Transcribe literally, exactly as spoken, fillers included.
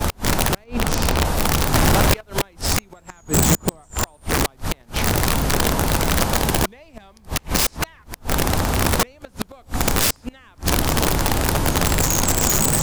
right? Let the other mice see what happens. You crawl through my pantry. Mayhem, Snap. Name is the book, Snap.